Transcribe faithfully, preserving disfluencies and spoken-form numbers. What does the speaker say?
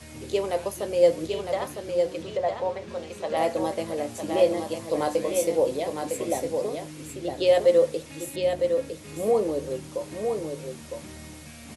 que es una cosa media durita, una cosa media que tú te la comes con ensalada de tomates a la chilena, que es tomate con cebolla, tomate con cebolla, y queda pero exquisita, pero es muy muy rico, muy muy rico.